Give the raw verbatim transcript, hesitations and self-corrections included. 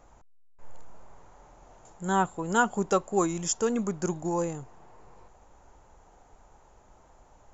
нахуй нахуй такой или что нибудь другое